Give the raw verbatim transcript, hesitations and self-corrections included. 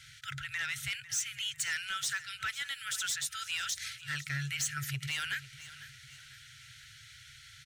Por primera vez en Semilla nos acompañan en nuestros estudios la alcaldesa anfitriona,